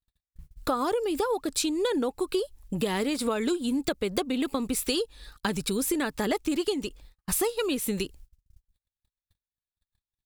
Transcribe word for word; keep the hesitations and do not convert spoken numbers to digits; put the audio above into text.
Car మీద ఒక చిన్న నొక్కుకి గ్యారేజ్ వాళ్ళు ఇంత పెద్ద బిల్లు పంపిస్తే అది చూసి నా తల తిరిగింది, అసహ్యమేసింది.